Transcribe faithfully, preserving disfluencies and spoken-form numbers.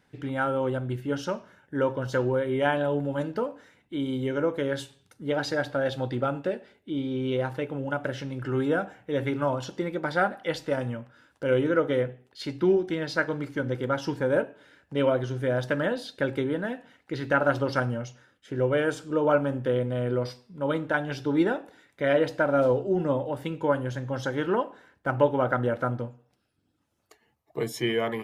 disciplinado y ambicioso, lo conseguirá en algún momento y yo creo que es llega a ser hasta desmotivante y hace como una presión incluida y decir, no, eso tiene que pasar este año. Pero yo creo que si tú tienes esa convicción de que va a suceder, da igual que suceda este mes, que el que viene, que si tardas dos años. Si lo ves globalmente en los noventa años de tu vida, que hayas tardado uno o cinco años en conseguirlo, tampoco va a cambiar tanto. Pues sí, Dani.